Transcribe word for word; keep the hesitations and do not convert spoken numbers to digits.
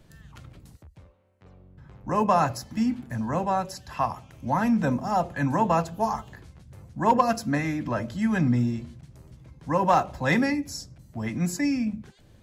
Robots beep and robots talk. Wind them up and robots walk. Robots made like you and me. Robot playmates? Wait and see.